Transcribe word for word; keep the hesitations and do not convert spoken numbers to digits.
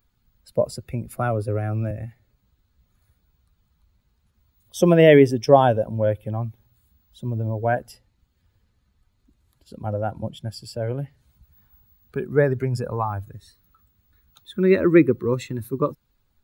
spots of pink flowers around there. Some of the areas are dry that I'm working on. Some of them are wet. Doesn't matter that much necessarily. But it really brings it alive, this. Just going to get a rigger brush, and if we've got